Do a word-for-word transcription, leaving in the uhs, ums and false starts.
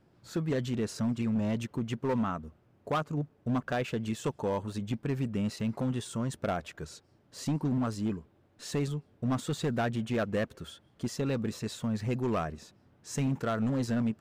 sob a direção de um médico diplomado. quatro. Uma caixa de socorros e de previdência em condições práticas. cinco. Um asilo. seis. Uma sociedade de adeptos, que celebre sessões regulares, sem entrar num exame